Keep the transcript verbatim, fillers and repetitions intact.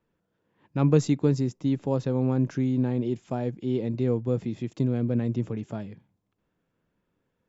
number sequence is T four seven one three nine eight five A and date of birth is fifteen November nineteen forty five